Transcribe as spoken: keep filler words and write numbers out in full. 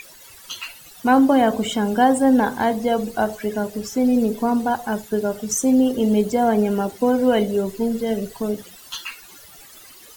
Mambo ya kushangaza na ajabu Afrika Kusini ni kwamba Afrika Kusini imejaa wanyamapori waliovunja rekodi.